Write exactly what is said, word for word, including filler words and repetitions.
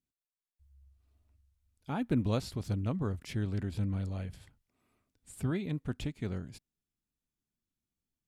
I've been blessed with a number of cheerleaders in my life. Three in particular